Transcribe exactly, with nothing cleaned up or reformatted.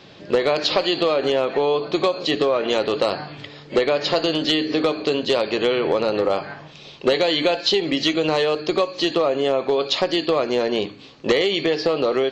내가 차지도 아니하고 뜨겁지도 아니하도다. 내가 차든지 뜨겁든지 하기를 원하노라. 내가 이같이 미지근하여 뜨겁지도 아니하고 차지도 아니하니 내 입에서 너를